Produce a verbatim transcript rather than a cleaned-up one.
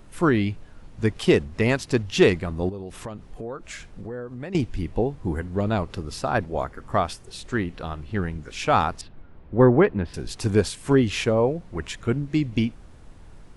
Free, the kid danced a jig on the little front porch, where many people who had run out to the sidewalk across the street on hearing the shots were witnesses to this free show which couldn't be beat.